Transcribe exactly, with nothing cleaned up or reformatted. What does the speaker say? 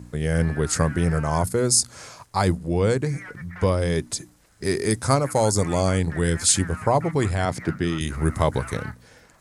in with Trump being in office, I would, but it, it kind of falls in line with she would probably have to be Republican.